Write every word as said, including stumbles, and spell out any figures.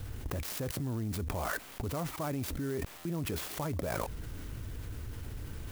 that sets Marines apart. With our fighting spirit, we don't just fight battle.